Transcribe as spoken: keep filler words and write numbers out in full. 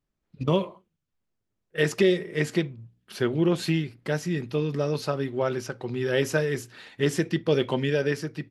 No, es que, es que seguro sí, casi en todos lados sabe igual esa comida, esa es ese tipo de comida de ese tipo